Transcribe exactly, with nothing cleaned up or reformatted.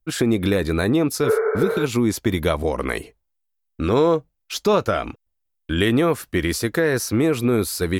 больше не глядя на немцев, выхожу из переговорной. «Ну, что там?» Ленев, пересекая смежную с совещанием,